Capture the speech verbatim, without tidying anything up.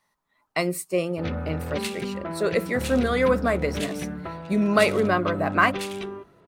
and staying in, in frustration. So if you're familiar with my business, you might remember that my